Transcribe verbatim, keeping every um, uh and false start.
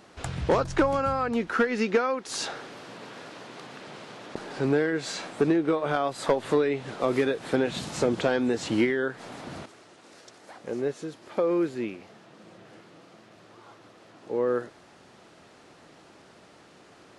What's going on, you crazy goats? And there's the new goat house. Hopefully I'll get it finished sometime this year. And this is Posey, or